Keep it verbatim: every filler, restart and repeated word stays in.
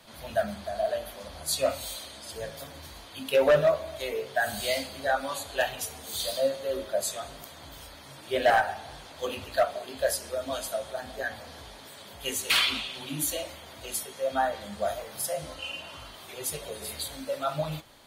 fundamental a la información, ¿cierto? Y qué bueno que también, digamos, las instituciones de educación y en la política pública así lo hemos estado planteando, que se culturice este tema del lenguaje de señas. Fíjense que ese es un tema muy